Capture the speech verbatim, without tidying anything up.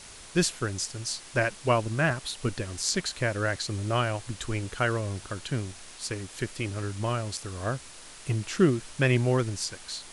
This, for instance, that while the maps put down six cataracts in the Nile between Cairo and Khartoum, say fifteen hundred miles there are, in truth many more than six.